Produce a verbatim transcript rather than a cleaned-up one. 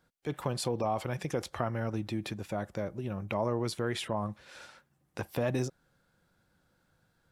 Bitcoin sold off. And I think that's primarily due to the fact that, you know, dollar was very strong. The Fed is